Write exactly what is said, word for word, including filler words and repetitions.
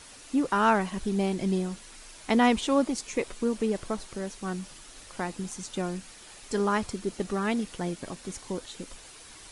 "You are a happy man, Emile, and I am sure this trip will be a prosperous one," cried Missus Joe, delighted with the briny flavour of this courtship.